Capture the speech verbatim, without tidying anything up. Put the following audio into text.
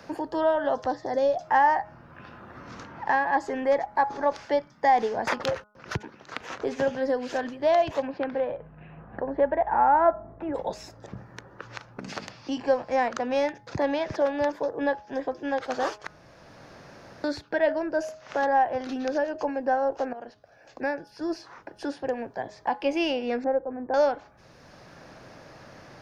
un futuro lo pasaré a, a ascender a propietario. Así que espero que les haya gustado el video y como siempre, como siempre, adiós. Y como, ya, también, también son una, una, me falta una cosa. Sus preguntas para el dinosaurio comentador cuando respondan sus, sus preguntas. ¿A que sí, dinosaurio comentador?